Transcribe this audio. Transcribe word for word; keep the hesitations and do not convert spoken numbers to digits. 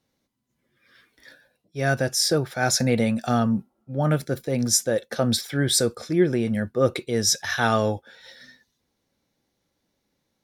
Yeah, that's so fascinating. Um, one of the things that comes through so clearly in your book is how